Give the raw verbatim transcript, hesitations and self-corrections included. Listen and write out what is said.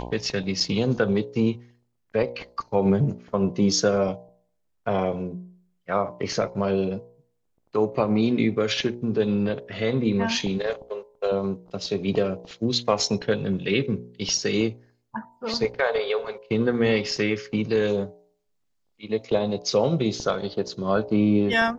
spezialisieren, damit die wegkommen von dieser, ähm, ja, ich sag mal, Dopamin überschüttenden Ja, Handymaschine und ähm, dass wir wieder Fuß fassen können im Leben. Ich sehe, ach ich sehe so. keine jungen Kinder mehr, ich sehe viele, viele kleine Zombies, sage ich jetzt mal, die Ja.